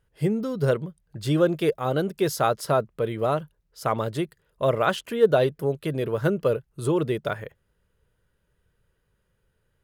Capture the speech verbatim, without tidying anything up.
हिंदू धर्म जीवन के आनंद के साथ साथ परिवार, सामाजिक और राष्ट्रीय दायित्वों के निर्वहन पर जोर देता है।